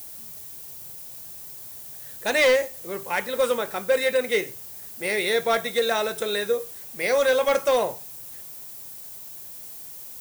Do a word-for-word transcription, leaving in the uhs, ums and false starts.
కానీ ఇప్పుడు పార్టీల కోసం కంపేర్ చేయడానికి ఇది మేము ఏ పార్టీకి వెళ్ళే ఆలోచన లేదు, మేము నిలబడతాం.